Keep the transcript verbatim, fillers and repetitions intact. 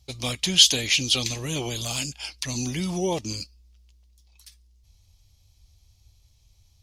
Served by two stations on the railway line from Leeuwarden.